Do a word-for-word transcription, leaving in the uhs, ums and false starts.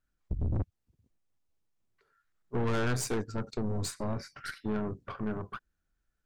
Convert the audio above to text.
Ouais, c'est exactement ça. C'est tout ce qui est euh, première